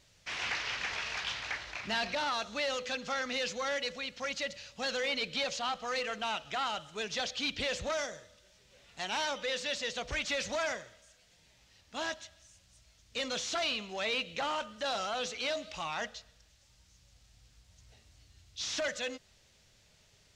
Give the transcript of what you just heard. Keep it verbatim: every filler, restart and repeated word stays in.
Now, God will confirm His word if we preach it, whether any gifts operate or not. God will just keep His word. And our business is to preach His word. But in the same way, God does impart certain